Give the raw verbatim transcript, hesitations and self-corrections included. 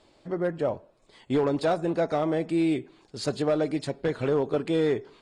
पे बैठ जाओ। ये उनचास दिन का काम है कि सचिवालय की छत पे खड़े होकर के